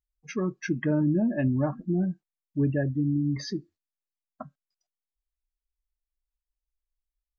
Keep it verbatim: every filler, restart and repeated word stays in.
Tro Trigona and Rachna Wedadiningsi.